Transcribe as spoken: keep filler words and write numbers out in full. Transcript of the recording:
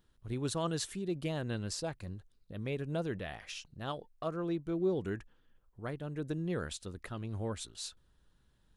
But he was on his feet again in a second and made another dash, now utterly bewildered, right under the nearest of the coming horses.